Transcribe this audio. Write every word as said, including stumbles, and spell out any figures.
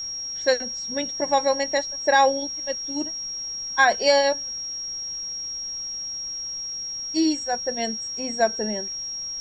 Portanto, muito provavelmente esta será a última tour. Ah, é, exatamente, exatamente.